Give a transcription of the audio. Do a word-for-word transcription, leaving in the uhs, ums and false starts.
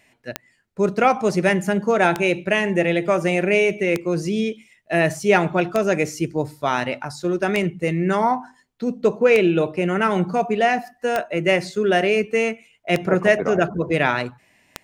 Purtroppo si pensa ancora che prendere le cose in rete così eh, sia un qualcosa che si può fare. Assolutamente no. Tutto quello che non ha un copyleft ed è sulla rete è protetto da copyright.